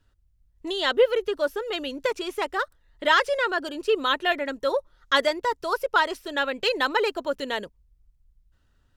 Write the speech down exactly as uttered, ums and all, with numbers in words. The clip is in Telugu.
నీ అభివృద్ధి కోసం మేం ఇంత చేసాక, రాజీనామా గురించి మాట్లాడడంతో అదంతా తోసిపారేస్తున్నావంటే నమ్మలేకపోతున్నాను.